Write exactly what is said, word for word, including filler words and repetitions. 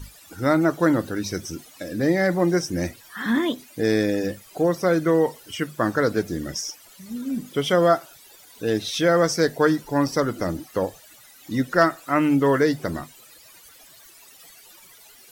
不安な恋のトリセツ、恋愛本ですね。はい。えー、高裁堂出版から出ています。うん、著者は、えー、幸せ恋コンサルタント、ゆか&レイタマ。